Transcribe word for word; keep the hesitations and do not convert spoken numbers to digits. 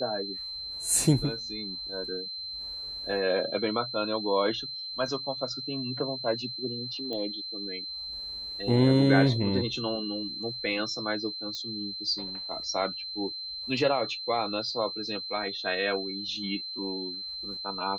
verdade. Sim. Então, assim, cara, é, é bem bacana, eu gosto. Mas eu confesso que eu tenho muita vontade de ir pro Oriente Médio também. É, lugares que muita Uhum. gente não, não, não pensa, mas eu penso muito, assim, tá, sabe? Tipo, no geral, tipo, ah, não é só, por exemplo, ah, Israel, Egito, na